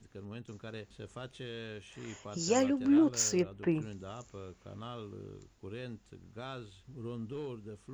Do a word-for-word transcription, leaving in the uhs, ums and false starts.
Că în momentul în care se face și partea laterală, aducțiune de apă, canal, curent, gaz, rondouri de flux,